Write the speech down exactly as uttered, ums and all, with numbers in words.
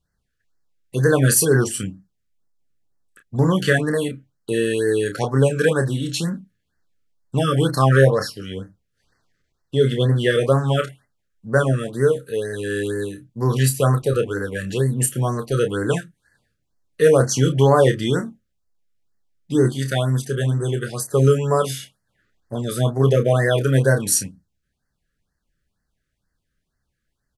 Edilemezse ölürsün. Bunu kendine e, kabullendiremediği için ne yapıyor? Tanrı'ya başvuruyor. Diyor ki benim bir yaradan var. Ben ona diyor e, bu Hristiyanlıkta da böyle bence. Müslümanlıkta da böyle. El açıyor, dua ediyor. Diyor ki Tanrım işte benim böyle bir hastalığım var. Ondan sonra burada bana yardım eder misin?